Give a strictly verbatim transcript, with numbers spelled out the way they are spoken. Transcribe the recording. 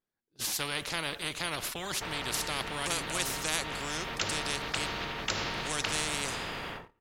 So it kind of it kind of forced me to stop writing. But with that group, did it, it were they